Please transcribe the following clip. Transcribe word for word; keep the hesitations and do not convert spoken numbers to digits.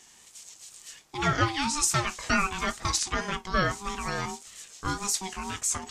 You know, I use this on a card and I posted on my blog later on, or this week or next sometime.